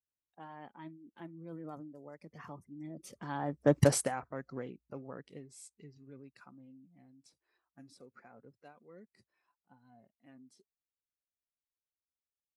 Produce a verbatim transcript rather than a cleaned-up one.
Uh, I'm I'm really loving the work at the Health Unit. Uh, the, the staff are great. The work is is really coming, and I'm so proud of that work. Uh, and